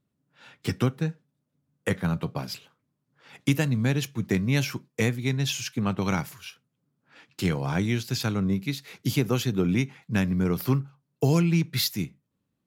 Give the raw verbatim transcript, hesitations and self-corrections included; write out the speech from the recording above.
Και τότε έκανα το παζλ. Ήταν οι μέρες που η ταινία σου έβγαινε στους κινηματογράφους. Και ο Άγιος Θεσσαλονίκης είχε δώσει εντολή να ενημερωθούν όλοι οι πιστοί.